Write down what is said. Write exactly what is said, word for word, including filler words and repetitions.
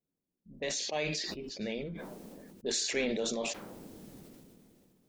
Despite its name, the strain does not